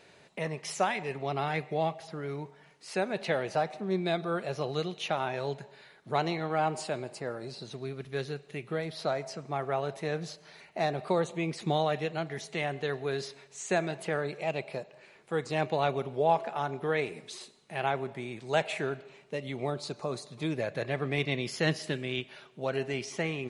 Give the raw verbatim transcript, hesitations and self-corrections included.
and excited when I walk through cemeteries. I can remember as a little child running around cemeteries as we would visit the grave sites of my relatives. And of course, being small, I didn't understand there was cemetery etiquette. For example, I would walk on graves, and I would be lectured that you weren't supposed to do that. That never made any sense to me. What are they saying